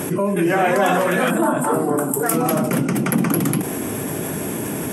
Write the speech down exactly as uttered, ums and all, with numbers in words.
Oh, yeah, yeah, yeah.